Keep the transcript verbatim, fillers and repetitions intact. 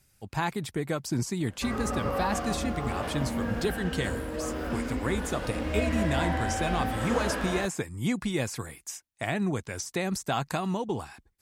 Package pickups and see your cheapest and fastest shipping options from different carriers. With rates up to eighty-nine percent off U S P S and U P S rates. And with the Stamps dot com mobile app.